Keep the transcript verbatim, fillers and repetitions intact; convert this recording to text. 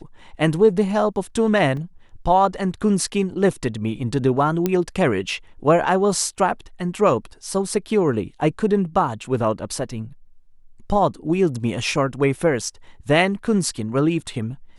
and with the help of two men, Pod and Coonskin lifted me into the one-wheeled carriage, where I was strapped and roped so securely I couldn't budge without upsetting. Pod wheeled me a short way first, then Coonskin relieved him,